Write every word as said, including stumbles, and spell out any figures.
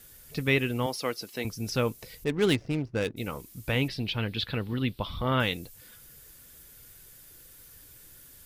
activated and all sorts of things. And so it really seems that, you know, banks in China are just kind of really behind